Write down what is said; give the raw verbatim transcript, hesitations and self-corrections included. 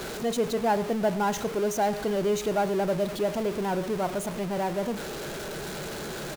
क्षेत्र के आदितन बदमाश को पुलिस आयुक्त के निर्देश के बाद जिला बदर किया था, लेकिन आरोपी वापस अपने घर आ गया था।